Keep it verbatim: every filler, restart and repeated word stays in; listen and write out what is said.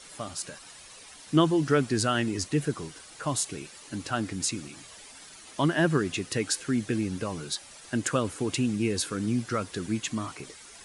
faster. Novel drug design is difficult, costly, and time-consuming. On average, it takes three billion dollars and twelve to fourteen years for a new drug to reach market.